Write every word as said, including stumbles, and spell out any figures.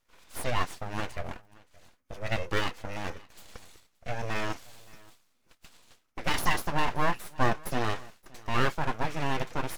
Sziasztok, micsoda. Ez meg elég látszom meg. Én a Gastárszabályból, sport címe. Ha elfordul, vagy zseni, hogy a Corus